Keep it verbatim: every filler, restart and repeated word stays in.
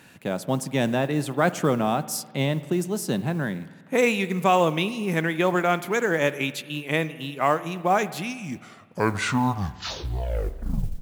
Once again, that is Retronauts, and please listen, Henry. Hey, you can follow me, Henry Gilbert, on Twitter at H E N E R E Y G. I'm sure to try.